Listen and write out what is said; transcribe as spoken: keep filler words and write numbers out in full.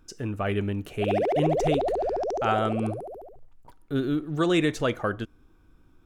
and vitamin K intake um, related to like heart disease.